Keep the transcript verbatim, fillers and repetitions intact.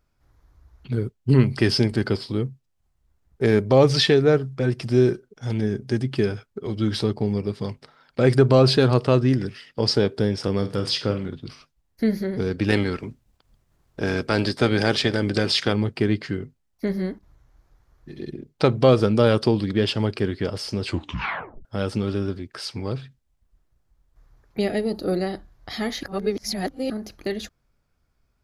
Evet. Hı, kesinlikle katılıyorum. Ee, bazı şeyler belki de hani dedik ya o duygusal konularda falan. Belki de bazı şeyler hata değildir. O sebepten insanlar ders çıkarmıyordur. Hı hı. Ee, bilemiyorum. Ee, bence tabii her şeyden bir ders çıkarmak gerekiyor. Hı hı. Ee, tabii bazen de hayat olduğu gibi yaşamak gerekiyor aslında çok. Hayatın öyle de bir kısmı var. Ya evet, öyle her şey abi bilgisayar tipleri